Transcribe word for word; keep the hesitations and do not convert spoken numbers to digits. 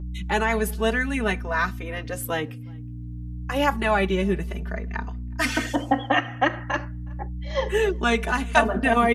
And I was literally like laughing and just like, I have no idea who to thank right now. Like, I have no idea